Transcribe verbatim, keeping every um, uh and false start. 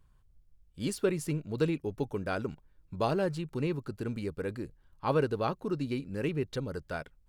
ஈஸ்வரி சிங் முதலில் ஒப்புக்கொண்டாலும், பாலாஜி புனேவுக்கு திரும்பிய பிறகு அவரது வாக்குறுதியை நிறைவேற்ற மறுத்தார்.